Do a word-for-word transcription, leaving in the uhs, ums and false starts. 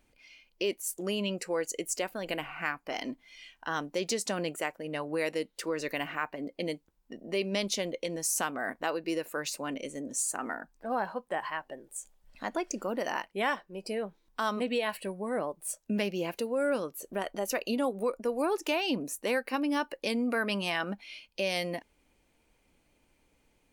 it's leaning towards it's definitely going to happen. Um, they just don't exactly know where the tours are going to happen. And it, they mentioned in the summer. That would be the first one is in the summer. Oh, I hope that happens. I'd like to go to that. Yeah, me too. Um, maybe after Worlds. Maybe after Worlds. Right, that's right. You know, wor- the World Games, they're coming up in Birmingham in